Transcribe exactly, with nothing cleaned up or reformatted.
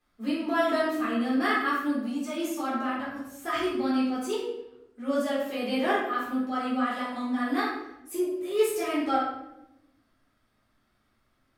Wimbledon फाइनलमा आफ्नो विजयी सटबाट उत्साहित बनेपछि रोजर फेडेरर आफ्नो परिवारलाई अँगाल्न सिधै स्ट्यान्डतर